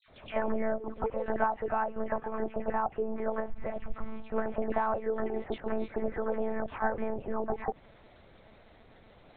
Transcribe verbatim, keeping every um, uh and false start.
Tell me your what is about the guy you don't want to think about being real with that. You want to think about your living situation, if you're living in an apartment, you know, but